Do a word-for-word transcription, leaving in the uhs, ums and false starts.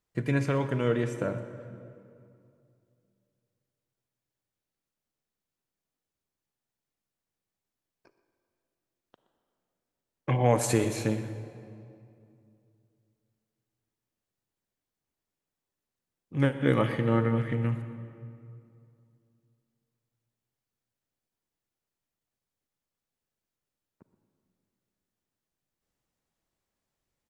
Que tienes algo que no debería estar. Oh, sí, sí. Me lo imagino, me lo imagino.